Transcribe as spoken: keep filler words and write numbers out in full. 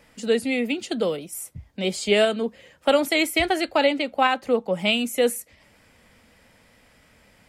de dois mil e vinte e dois. Neste ano, foram seiscentas e quarenta e quatro ocorrências,